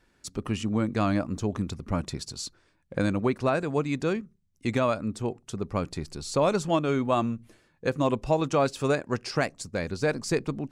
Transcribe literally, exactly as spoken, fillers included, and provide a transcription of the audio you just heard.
It's because you weren't going out and talking to the protesters. And then a week later, what do you do? You go out and talk to the protesters. So I just want to, um, if not apologise for that, retract that. Is that acceptable?